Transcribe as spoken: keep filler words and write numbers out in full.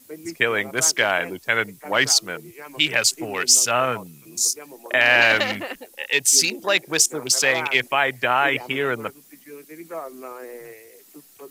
It's killing this guy, Lieutenant Weissman. He has four sons. And it seemed like Whistler was saying, if I die here in the